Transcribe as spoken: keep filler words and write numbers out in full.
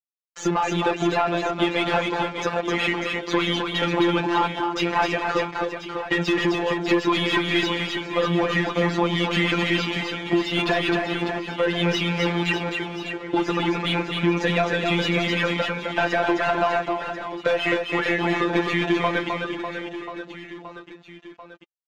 司马懿的部下们也没看怎么回事，所以陈规问他，请他讲课。人解说之所以生乐器，而我之所以只生乐器，不惜战争而引起民生，我怎么用兵，用怎样的军行取胜，大家都看到。但是我是如何根据对方的兵，根据对方的兵，根据对方的兵。